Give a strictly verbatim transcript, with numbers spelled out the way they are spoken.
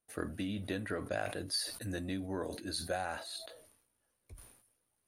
for B. dendrobatids in the New World is vast.